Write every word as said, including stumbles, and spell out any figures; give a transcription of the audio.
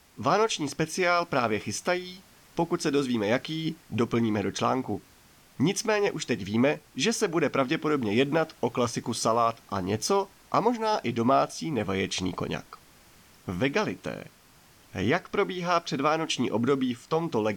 Vánoční speciál právě chystají, pokud se dozvíme jaký, doplníme do článku. Nicméně už teď víme, že se bude pravděpodobně jednat o klasiku salát a něco a možná i domácí nevaječný koňak. Vegalité. Jak probíhá předvánoční období v tomto